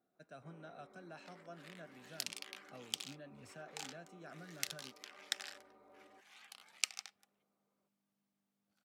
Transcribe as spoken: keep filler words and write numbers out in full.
أتهن أقل حظا من الرجال أو من النساء اللاتي يعملن خارج